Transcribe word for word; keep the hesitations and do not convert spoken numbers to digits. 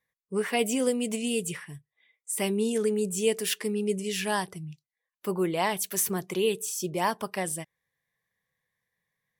Выходила медведиха с милыми детушками-медвежатами погулять, посмотреть, себя показать.